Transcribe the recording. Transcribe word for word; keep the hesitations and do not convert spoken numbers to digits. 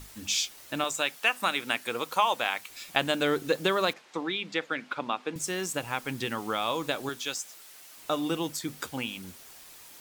And I was like, that's not even that good of a callback. And then there there were like three different comeuppances that happened in a row that were just a little too clean.